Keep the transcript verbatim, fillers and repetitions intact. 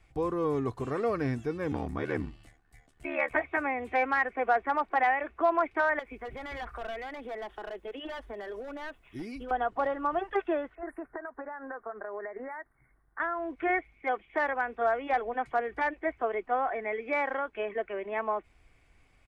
por los corralones, ¿entendemos, Maylén? Sí, exactamente, Marce. Pasamos para ver cómo estaba la situación en los corralones y en las ferreterías, en algunas. ¿Y? Y bueno, por el momento hay que decir que están operando con regularidad, aunque se observan todavía algunos faltantes, sobre todo en el hierro, que es lo que veníamos